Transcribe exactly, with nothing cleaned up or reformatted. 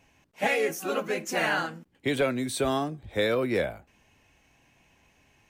Hey, it's Little Big Town. Here's our new song, Hell Yeah.